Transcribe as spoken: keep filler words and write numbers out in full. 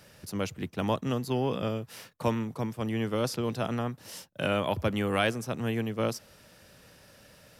Zum Beispiel die Klamotten und so äh, kommen, kommen von Universal unter anderem. Äh, auch bei New Horizons hatten wir Universal.